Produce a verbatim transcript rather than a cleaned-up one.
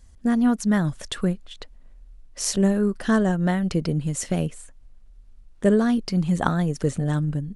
Lanyard's mouth twitched. Slow colour mounted in his face. The light in his eyes was lambent.